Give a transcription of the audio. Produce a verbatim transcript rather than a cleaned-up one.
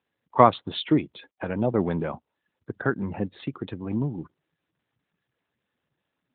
Across the street, at another window, the curtain had secretively moved.